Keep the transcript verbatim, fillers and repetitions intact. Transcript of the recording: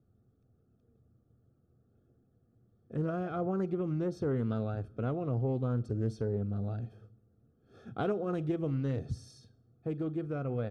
And I, I want to give them this area in my life, but I want to hold on to this area in my life. I don't want to give them this. Hey, go give that away.